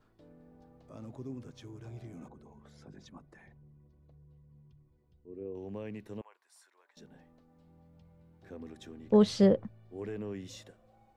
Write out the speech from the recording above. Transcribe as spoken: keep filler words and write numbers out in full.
あの子供たちを裏切るようなことをさせちまって。俺はお前に頼まれてするわけじゃない。カムロ町に俺の意志だ。